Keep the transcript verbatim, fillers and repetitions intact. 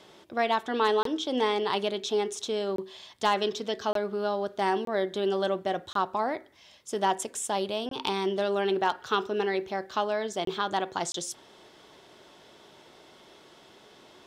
right after my lunch, and then I get a chance to dive into the color wheel with them. We're doing a little bit of pop art, so that's exciting, and they're learning about complementary pair colors and how that applies to